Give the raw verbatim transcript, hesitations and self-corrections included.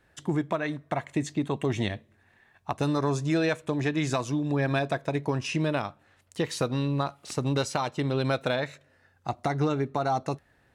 vypadají prakticky totožně. A ten rozdíl je v tom, že když zazoomujeme, tak tady končíme na těch sedmdesáti milimetrech a takhle vypadá ta